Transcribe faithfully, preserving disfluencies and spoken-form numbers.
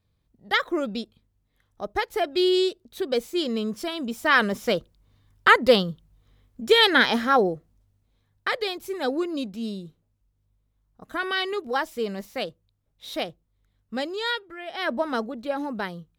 Da koro bi, ɔpɛta bi tu bɛsii ne nkyɛn bisaa no sɛ, “Adɛn? Deɛn na ɛha wo? Adɛn enti na wonnidie?” Ɔkraman no buaa no sɛ, “Hwɛ, m'ani abere rebɔ m'agudeɛ ho ban